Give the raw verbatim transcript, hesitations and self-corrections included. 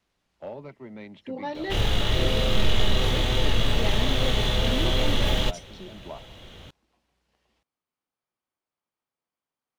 All that remains to be done is